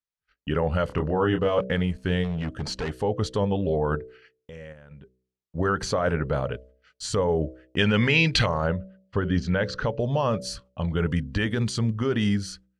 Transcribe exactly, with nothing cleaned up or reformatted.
You don't have to worry about anything. You can stay focused on the Lord, and we're excited about it. So in the meantime, for these next couple months, I'm going to be digging some goodies